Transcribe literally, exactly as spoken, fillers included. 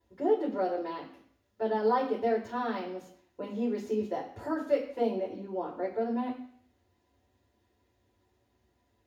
good to Brother Mac, but I like it. There are times when he receives that perfect thing that you want. Right, Brother Mac?